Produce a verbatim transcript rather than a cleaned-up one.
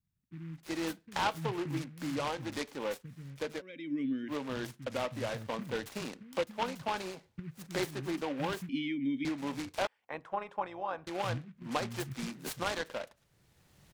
It is absolutely beyond ridiculous that there are already rumors, rumors about the iPhone thirteen. But twenty twenty, basically the worst E U movie movie ever, and twenty twenty-one might just be the Snyder Cut.